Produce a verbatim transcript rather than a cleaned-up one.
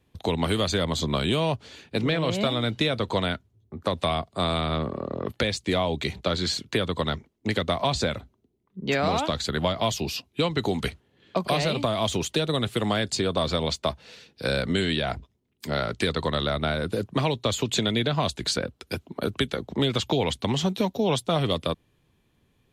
Kuulemma hyvä siellä, mä sanoin, joo, että meillä olisi tällainen tietokone, tota, äh, pesti auki, tai siis tietokone, mikä tämä Acer, joo. muistaakseni, vai Asus, jompikumpi. Okay. Acer tai Asus, tietokonefirma etsii jotain sellaista äh, myyjää äh, tietokoneelle ja näin, että et me haluttaisiin sut sinne niiden haastikseen, että et, et miltäs kuulostaa. Mä sanoin, että joo, kuulostaa hyvältä.